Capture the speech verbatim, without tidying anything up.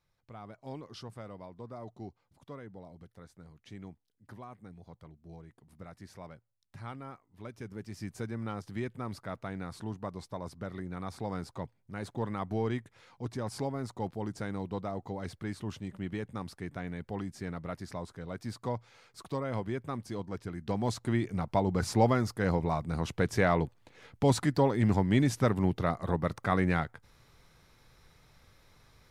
Práve on šoféroval dodávku, v ktorej bola obeť trestného činu, k vládnemu hotelu Bôrik v Bratislave. Thana v lete dvetisícsedemnásť vietnamská tajná služba dostala z Berlína na Slovensko. Najskôr na Bôrik, odtiaľ slovenskou policajnou dodávkou aj s príslušníkmi vietnamskej tajnej polície na bratislavské letisko, z ktorého Vietnamci odleteli do Moskvy na palube slovenského vládneho špeciálu. Poskytol im ho minister vnútra Robert Kaliňák.